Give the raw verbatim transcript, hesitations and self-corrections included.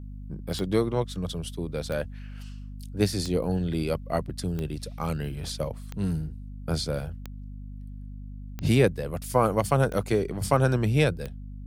Alltså det var också något som stod där så här: this is your only opportunity to honor yourself. Mm. Alltså heder, vad fan, vad fan, okay, vad fan händer med heder?